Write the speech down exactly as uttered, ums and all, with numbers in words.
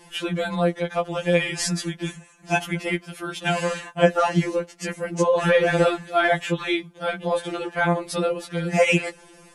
Actually been like a couple of days since we did since we taped the first hour. I thought you looked different. Well, I had a, I actually I lost another pound, so that was good. Hey.